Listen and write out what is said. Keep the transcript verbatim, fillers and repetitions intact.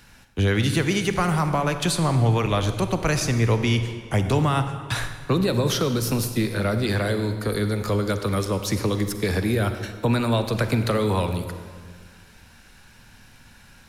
Že vidíte, vidíte, pán Hambálek, čo som vám hovorila, že toto presne mi robí aj doma. Ľudia vo všeobecnosti radi hrajú, jeden kolega to nazval psychologické hry a pomenoval to takým trojuholník.